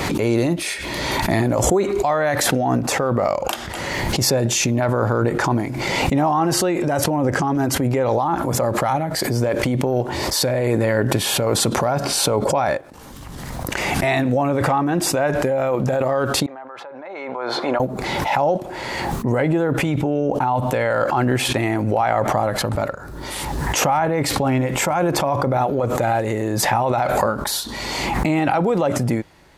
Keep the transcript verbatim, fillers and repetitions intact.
eight inch, and a Hoyt R X one Turbo. He said she never heard it coming. You know, honestly, that's one of the comments we get a lot with our products, is that people say they're just so suppressed, so quiet. And one of the comments that uh, that our team members had made was, you know, help regular people out there understand why our products are better. Try to explain it. Try to talk about what that is, how that works. And I would like to do